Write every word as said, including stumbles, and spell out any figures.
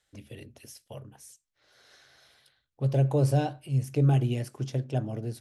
diferentes formas. Otra cosa es que María escucha el clamor de